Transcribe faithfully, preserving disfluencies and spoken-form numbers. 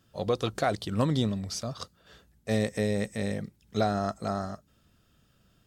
הרבה יותר קל, כי לא מגיעים למוסך, אה, אה, אה, ל, ל,